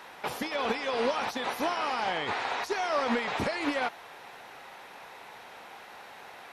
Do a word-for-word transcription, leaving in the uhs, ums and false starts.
Field, he'll watch it fly. Jeremy Pena.